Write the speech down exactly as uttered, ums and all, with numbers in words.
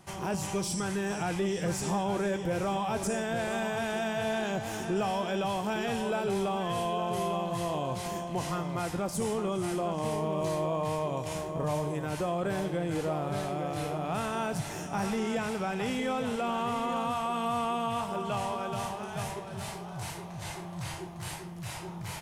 از دشمن علی اظهار براءت لا اله الا الله محمد رسول الله راهی نداره غیر از علی ولی الله لا اله